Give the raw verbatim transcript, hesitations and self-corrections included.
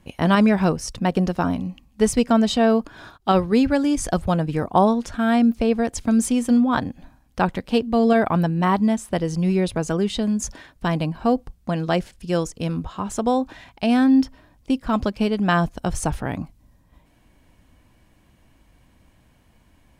And I'm your host, Megan Devine. This week on the show, a re-release of one of your all-time favorites from season one. Doctor Kate Bowler on the madness that is New Year's resolutions, finding hope when life feels impossible, and the complicated math of suffering.